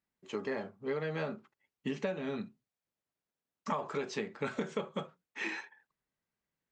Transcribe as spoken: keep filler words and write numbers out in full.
이쪽에. 왜 그러면 일단은 어 그렇지. 그래서